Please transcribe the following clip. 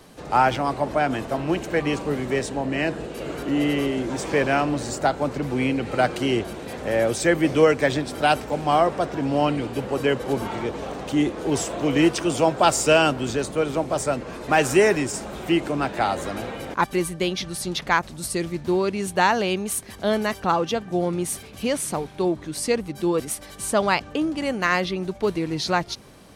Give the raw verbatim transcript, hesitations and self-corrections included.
haja um acompanhamento. Então, muito feliz por viver esse momento e esperamos estar contribuindo para que é, o servidor, que a gente trata como o maior patrimônio do poder público, que os políticos vão passando, os gestores vão passando, mas eles ficam na casa, né? A presidente do Sindicato dos Servidores da Alemes, Ana Cláudia Gomes, ressaltou que os servidores são a engrenagem do Poder Legislativo.